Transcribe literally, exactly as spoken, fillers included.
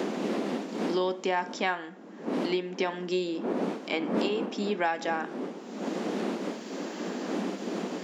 Low Thia Khiang, Lim Tiong Ghee, and A P Rajah.